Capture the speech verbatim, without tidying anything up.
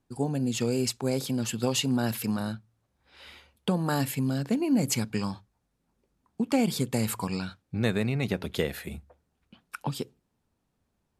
προηγούμενης ζωής που έχει να σου δώσει μάθημα, το μάθημα δεν είναι έτσι απλό. Ούτε έρχεται εύκολα. Ναι, δεν είναι για το κέφι. Όχι.